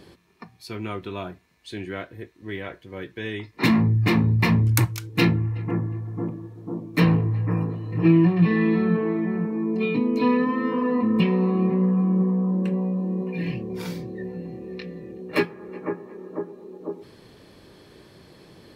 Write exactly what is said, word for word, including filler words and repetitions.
So no delay. As soon as you hit reactivate B.